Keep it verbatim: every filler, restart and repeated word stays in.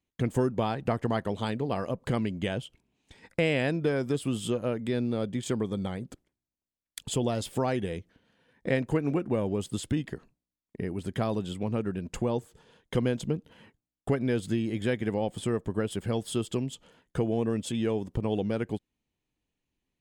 conferred by Doctor Michael Heindel, our upcoming guest. And uh, this was, uh, again, uh, December the ninth, so last Friday. And Quentin Whitwell was the speaker. It was the college's one hundred twelfth commencement. Quentin is the executive officer of Progressive Health Systems, co-owner and C E O of the Panola Medical